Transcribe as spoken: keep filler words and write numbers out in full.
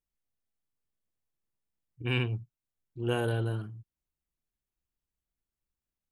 مم. لا لا لا.